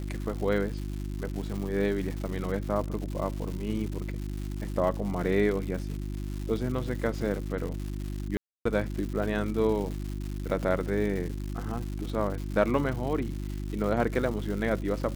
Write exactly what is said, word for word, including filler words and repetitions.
que fue jueves, me puse muy débil y hasta mi novia estaba preocupada por mí porque estaba con mareos y así. Entonces no sé qué hacer, pero yo en verdad estoy planeando tratar de, ajá, tú sabes, dar lo mejor y, y no dejar que la emoción negativa se